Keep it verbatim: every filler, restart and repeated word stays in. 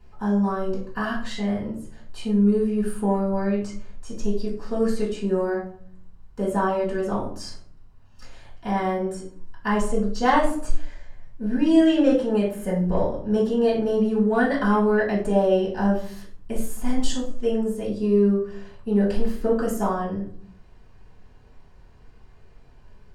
aligned actions to move you forward, to take you closer to your desired results. And I suggest really making it simple, making it maybe one hour a day of essential things that you, you know, can focus on.